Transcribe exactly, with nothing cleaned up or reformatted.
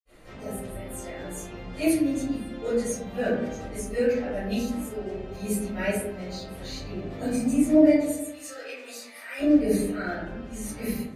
Das Gesetz der Anziehung. Definitiv. Und es wirkt. Es wirkt aber nicht so, wie es die meisten Menschen verstehen. Und in diesem Moment ist es wie so in mich reingefahren. Dieses Gefühl.